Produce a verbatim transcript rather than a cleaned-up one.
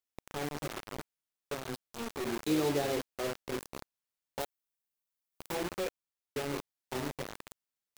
inorganic